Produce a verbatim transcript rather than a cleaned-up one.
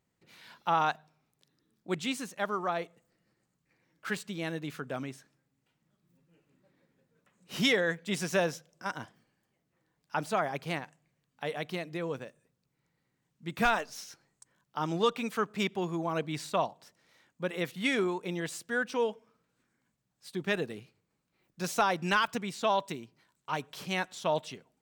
Uh, would Jesus ever write Christianity for Dummies? Here, Jesus says, uh-uh. I'm sorry, I can't. I, I can't deal with it. Because I'm looking for people who want to be salt. But if you, in your spiritual stupidity, decide not to be salty, I can't salt you.